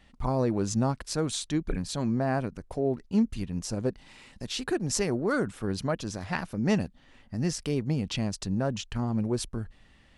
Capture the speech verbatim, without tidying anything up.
Polly was knocked so stupid and so mad at the cold impudence of it that she couldn't say a word for as much as a half a minute, and this gave me a chance to nudge Tom and whisper,